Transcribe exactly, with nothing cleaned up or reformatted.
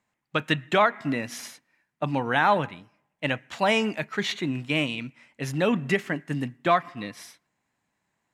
But the darkness of morality and of playing a Christian game is no different than the darkness